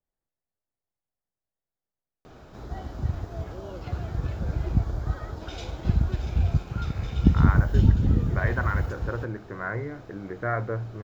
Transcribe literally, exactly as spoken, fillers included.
على فكرة، بعيدا عن التأثيرات الاجتماعية اللي ساعدت